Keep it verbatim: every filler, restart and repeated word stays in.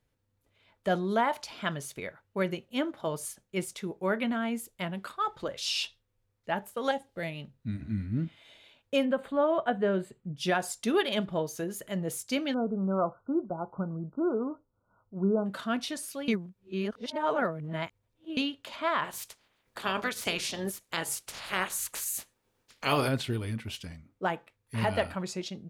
The left hemisphere, where the impulse is to organize and accomplish. That's the left brain. Mm-hmm. In the flow of those just do it impulses and the stimulating neural feedback when we do, we unconsciously recast conversations as tasks. Oh, that's really interesting. Like, yeah. I had that conversation